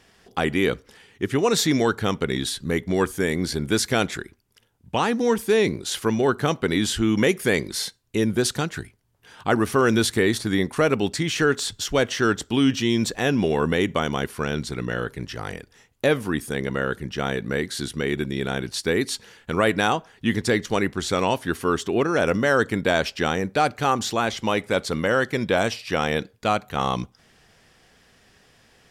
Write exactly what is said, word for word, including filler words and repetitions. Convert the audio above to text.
Idea. If you want to see more companies make more things in this country, buy more things from more companies who make things in this country. I refer in this case to the incredible t-shirts, sweatshirts, blue jeans, and more made by my friends at American Giant. Everything American Giant makes is made in the United States. And right now, you can take twenty percent off your first order at american-giant.com slash Mike. That's american-giant dot com.